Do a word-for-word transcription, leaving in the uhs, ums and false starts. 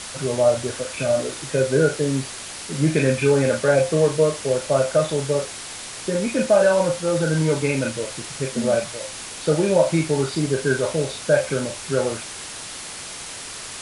to a lot of different genres, because there are things that you can enjoy in a Brad Thor book or a Clive Cussler book, then you can find elements of those in a Neil Gaiman book if you pick the right book. So we want people to see that there's a whole spectrum of thrillers